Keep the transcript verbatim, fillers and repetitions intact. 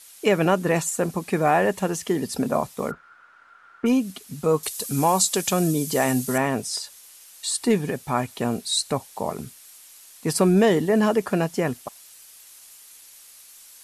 Även adressen på kuvertet hade skrivits med dator. Big Booked Masterton Media and Brands, Stureparken, Stockholm. Det som möjligen hade kunnat hjälpa